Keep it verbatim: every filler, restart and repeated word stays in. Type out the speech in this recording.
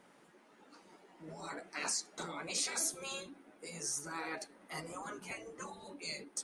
What astonishes me is that anyone can do it.